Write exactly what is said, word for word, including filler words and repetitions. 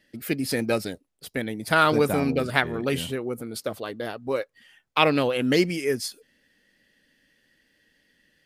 fifty Cent doesn't spend any time with him, doesn't have a relationship yeah. with him and stuff like that. But I don't know. And maybe it's